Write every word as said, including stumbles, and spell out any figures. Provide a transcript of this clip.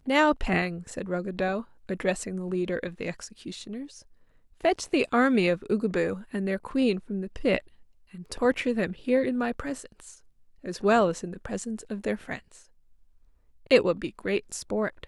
"Now, Pang," said Ruggedo, addressing the leader of the executioners, "fetch the army of Oogaboo and their queen from the pit, and torture them here in my presence, as well as in the presence of their friends. It will be great sport."